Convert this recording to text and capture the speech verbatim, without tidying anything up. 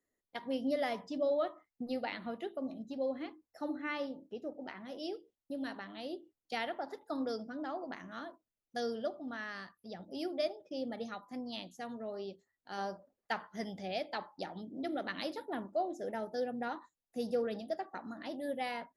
Đặc biệt như là Chibu á, nhiều bạn hồi trước công nhận Chibu hát không hay, kỹ thuật của bạn ấy yếu, nhưng mà bạn ấy Trà rất là thích con đường phấn đấu của bạn đó, từ lúc mà giọng yếu đến khi mà đi học thanh nhạc xong rồi uh, tập hình thể, tập giọng, nhưng là bạn ấy rất là có sự đầu tư trong đó. Thì dù là những cái tác phẩm mà ấy đưa ra